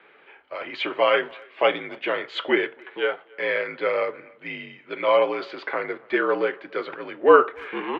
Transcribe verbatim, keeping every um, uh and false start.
Uh, he survived fighting the giant squid. Yeah. And um, the the Nautilus is kind of derelict. It doesn't really work. Mm-hmm.